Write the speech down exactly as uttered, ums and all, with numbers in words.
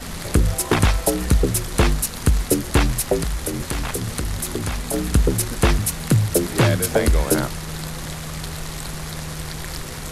Yeah, this ain't gonna happen.